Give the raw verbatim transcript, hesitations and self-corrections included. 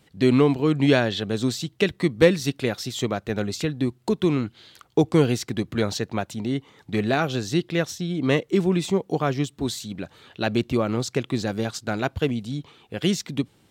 De nombreux nuages, mais aussi quelques belles éclaircies ce matin dans le ciel de Cotonou. Aucun risque de pluie en cette matinée, de larges éclaircies, mais évolution orageuse possible. La météo annonce quelques averses dans l'après-midi, risque de